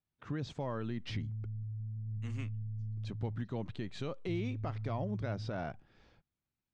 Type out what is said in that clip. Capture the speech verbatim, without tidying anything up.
Chris Farley cheap. Mm-hmm. C'est pas plus compliqué que ça. Et par contre, à sa